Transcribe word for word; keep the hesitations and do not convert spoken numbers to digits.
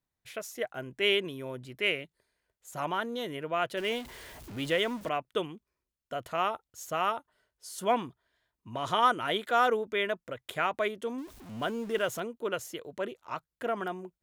वर्षस्य अन्ते नियोजिते सामान्यनिर्वाचने विजयं प्राप्तुं, तथा सा स्वं महानायिकारूपेण प्रख्यापयितुं मन्दिरसङ्कुलस्य उपरि आक्रमणं कृतवती।